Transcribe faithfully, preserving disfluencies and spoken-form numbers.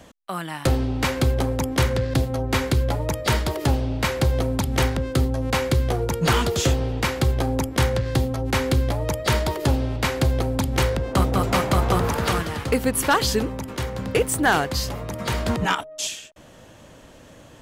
Hola. If it's fashion, it's Nach. Nach.